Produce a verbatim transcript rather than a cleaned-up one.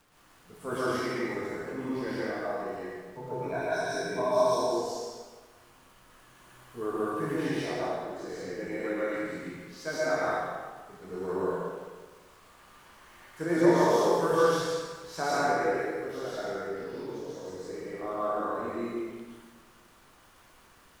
The first reading was the conclusion of the book of Acts of the Apostles, where we're finished up, we say, getting ready to be sent out into the world. Today's also the first Saturday, first Saturday of Jerusalem, so we say, Our Lady